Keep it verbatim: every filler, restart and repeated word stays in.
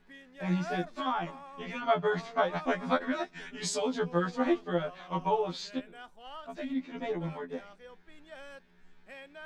And he said, fine, you get my birthright. I'm like, what, really? You sold your birthright for a, a bowl of stew? I'm thinking you could have made it one more day.